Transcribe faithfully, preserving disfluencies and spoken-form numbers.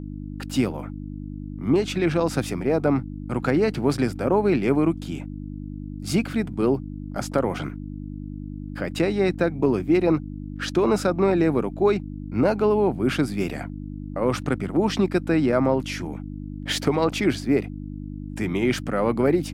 к телу. Меч лежал совсем рядом, рукоять возле здоровой левой руки. Зигфрид был осторожен. Хотя я и так был уверен, что он и с одной левой рукой на голову выше зверя. А уж про первушника-то я молчу. Что молчишь, зверь? Ты имеешь право говорить.